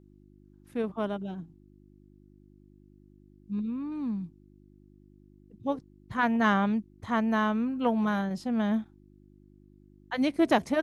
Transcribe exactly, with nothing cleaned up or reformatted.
ฟิลพอแล้วแบบอืมพวกทานน้ำทานน้ำลงมาใช่ไหมอันนี้คือจากเทือก